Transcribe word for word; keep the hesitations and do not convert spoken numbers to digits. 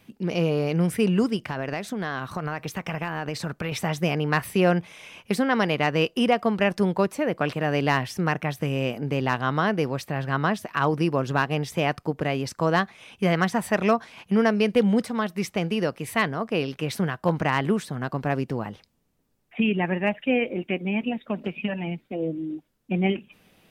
eh, Nunci lúdica, ¿verdad? Es una jornada que está cargada de sorpresas, de animación. Es una manera de ir a comprarte un coche de cualquiera de las marcas de, de la gama, de vuestras gamas, Audi, Volkswagen, Seat, Cupra y Skoda, y además hacerlo en un ambiente mucho más distendido, quizá, ¿no?, que el que es una compra al uso, una compra habitual. Sí, la verdad es que el tener las concesiones en, en el